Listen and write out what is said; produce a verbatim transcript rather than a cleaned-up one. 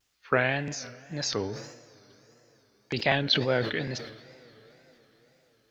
Franz Nissl began to work in the